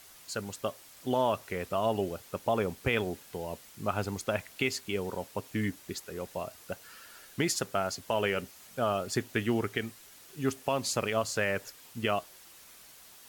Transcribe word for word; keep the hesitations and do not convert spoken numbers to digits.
semmoista laakeeta aluetta, paljon peltoa, vähän semmoista ehkä Keski-Eurooppa-tyyppistä jopa, että missä pääsi paljon ää, sitten juurikin just panssariaseet ja